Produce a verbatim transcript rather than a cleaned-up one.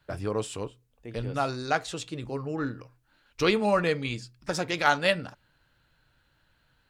δηλαδή ο Ρώσος, να αλλάξει το σκηνικό ούλο. Και όχι μόνο εμείς, θα ξαπιέ κανένα.